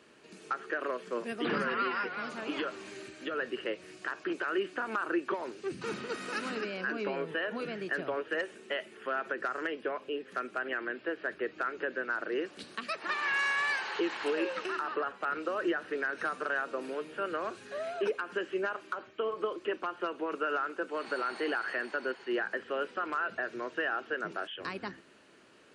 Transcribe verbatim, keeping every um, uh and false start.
Asqueroso. ¿Pero cómo y yo, sabía? Dije, ¿Cómo sabía? Yo, yo les dije, capitalista maricón. Muy bien, muy entonces, bien. Muy bien dicho. Entonces eh, fue a pegarme y yo instantáneamente saqué tanque de nariz. Y fui aplastando y al final cabreado mucho, ¿no? Y asesinar a todo que pasa por delante, por delante. Y la gente decía, eso está mal, eso no se hace, Natasha. Ahí está.